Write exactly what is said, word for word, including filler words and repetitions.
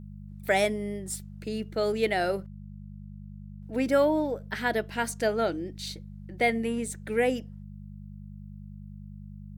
friends, people, you know. We'd all had a pasta lunch, then these great